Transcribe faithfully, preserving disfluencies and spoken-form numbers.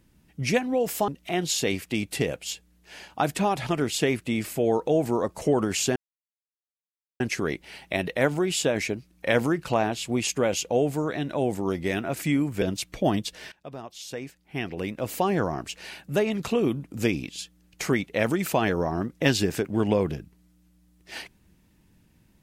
General fun and safety tips. I've taught hunter safety for over a quarter century, and every session, every class, we stress over and over again a few Vince points about safe handling of firearms. They include these. Treat every firearm as if it were loaded.